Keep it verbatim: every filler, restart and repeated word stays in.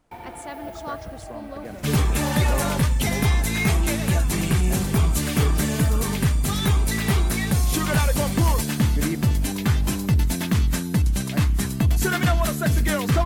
At seven o'clock, the school Good evening. So let me know what the sexy girls.